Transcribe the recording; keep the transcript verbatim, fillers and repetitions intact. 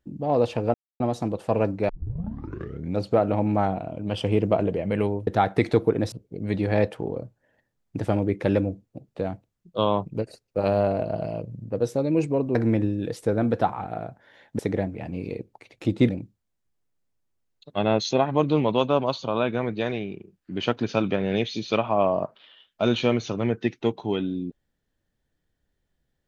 بقعد اشغلها مثلا، بتفرج الناس بقى اللي هم المشاهير بقى اللي بيعملوا بتاع التيك توك والناس فيديوهات، وانت فاهم بيتكلموا وبتاع. اه. بس ف ده بستخدموش برضو حجم الاستخدام بتاع انستجرام يعني، ك- كتير. انا الصراحه برضو الموضوع ده مأثر عليا جامد يعني بشكل سلبي، يعني نفسي الصراحه اقلل شويه من استخدام التيك توك